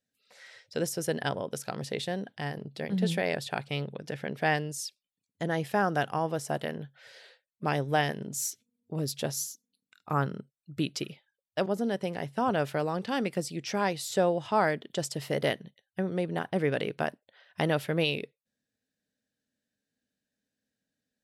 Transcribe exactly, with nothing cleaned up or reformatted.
So this was in Elul, this conversation. And during mm-hmm. Tishrei, I was talking with different friends. And I found that all of a sudden, my lens was just on B T. It wasn't a thing I thought of for a long time because you try so hard just to fit in. I mean, maybe not everybody, but I know for me,